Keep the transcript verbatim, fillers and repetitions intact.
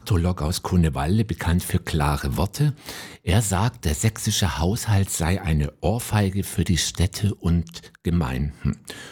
Patholog aus Grunewalde, bekannt für klare Worte. Er sagt, der sächsische Haushalt sei eine Ohrfeige für die Städte und Gemeinden.